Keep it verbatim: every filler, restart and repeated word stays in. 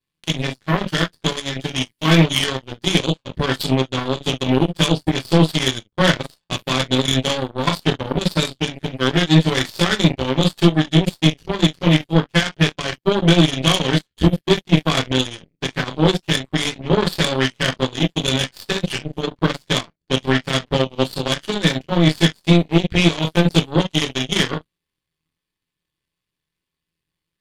In his contract going into the final year of the deal, the person with knowledge of the move tells the Associated Press a five million dollars roster bonus has been converted into a signing bonus to reduce the twenty twenty-four cap hit by four million dollars to fifty-five million dollars. The Cowboys can create more salary cap relief with an extension for Prescott. The three-time Pro Bowl selection and twenty sixteen A P Offensive Rookie of the Year